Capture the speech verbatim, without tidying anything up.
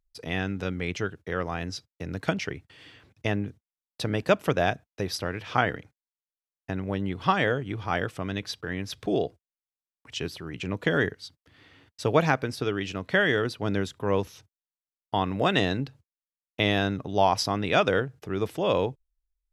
and the major airlines in the country. And to make up for that, they started hiring. And when you hire, you hire from an experienced pool, which is the regional carriers. So what happens to the regional carriers when there's growth on one end and loss on the other through the flow?